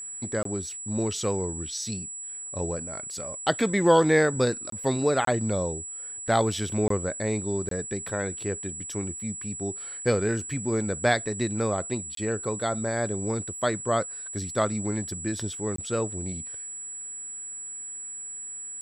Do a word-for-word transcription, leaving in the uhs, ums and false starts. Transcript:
think that was more so a receipt or whatnot. So I could be wrong there, but from what I know, that was just more of an angle that they kind of kept it between a few people. Hell, there's people in the back that didn't know. I think Jericho got mad and wanted to fight Brock because he thought he went into business for himself when he